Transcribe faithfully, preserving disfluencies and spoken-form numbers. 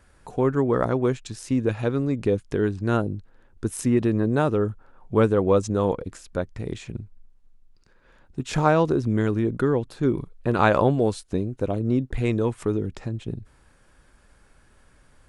quarter where I wish to see the heavenly gift there is none, but see it in another where there was no expectation. The child is merely a girl too, and I almost think that I need pay no further attention.